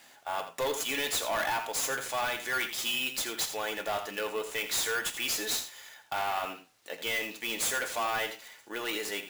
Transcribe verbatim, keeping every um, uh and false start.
Uh, both units are Apple certified, very key to explain about the NovoThink Surge pieces. Um, again, being certified really is a